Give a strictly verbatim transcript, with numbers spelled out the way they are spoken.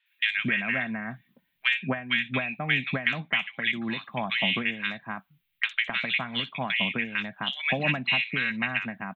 เดี๋ยวนะแวนนะแวนแวนต้องแวนต้องกลับไปดูเรคคอร์ดของตัวเองนะครับกลับไปฟังเรคคอร์ดของตัวเองนะครับเพราะว่ามันชัดเจนมากนะครับ